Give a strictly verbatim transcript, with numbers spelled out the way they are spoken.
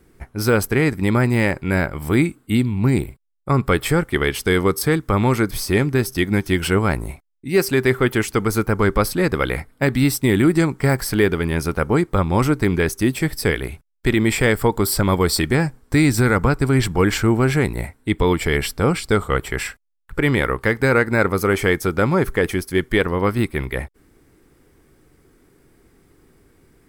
Заостряет внимание на «вы» и «мы». Он подчеркивает, что его цель поможет всем достигнуть их желаний. Если ты хочешь, чтобы за тобой последовали, объясни людям, как следование за тобой поможет им достичь их целей. Перемещая фокус самого себя, ты зарабатываешь больше уважения и получаешь то, что хочешь. К примеру, когда Рагнар возвращается домой в качестве первого викинга,